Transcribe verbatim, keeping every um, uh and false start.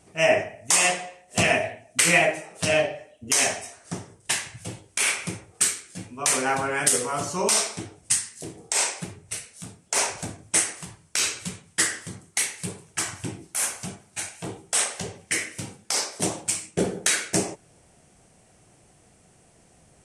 E, get, e, get, e, get. Valójában erről van szó.